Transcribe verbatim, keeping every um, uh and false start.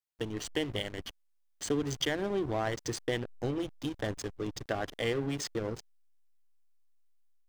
than your spin damage, so it is generally wise to spin only defensively to dodge AoE skills